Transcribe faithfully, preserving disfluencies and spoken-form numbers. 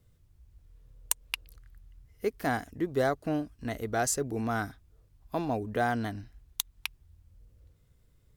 Eka dubaako na ebaasa bom a ɔma wo do anan.